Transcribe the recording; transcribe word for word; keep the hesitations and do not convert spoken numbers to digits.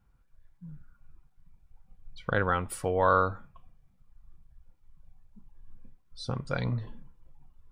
It's right around four something.